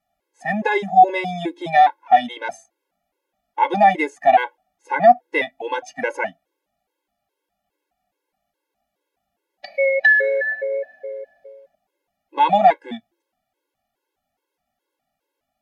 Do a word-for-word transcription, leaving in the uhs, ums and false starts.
仙台方面行きが入ります。危ないですから下がってお待ちください。まもなく